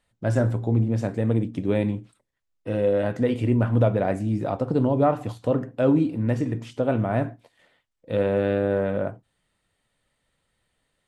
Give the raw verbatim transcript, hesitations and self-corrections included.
مثلا في الكوميدي مثلا هتلاقي ماجد الكدواني، آه، هتلاقي كريم محمود عبد العزيز. اعتقد ان هو بيعرف يختار قوي الناس اللي بتشتغل معاه. آه،